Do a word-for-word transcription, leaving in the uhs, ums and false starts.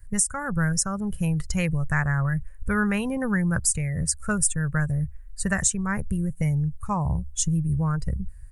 Miss Scarborough seldom came to table at that hour, but remained in a room upstairs, close to her brother, so that she might be within call should he be wanted.